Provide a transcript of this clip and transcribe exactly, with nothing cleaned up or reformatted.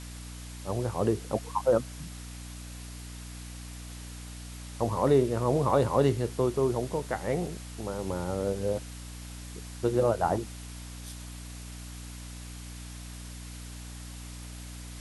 Ông cứ hỏi đi, ông hỏi không? Ông hỏi đi, không muốn hỏi thì hỏi đi, tôi tôi không có cản mà mà tôi cho là đại.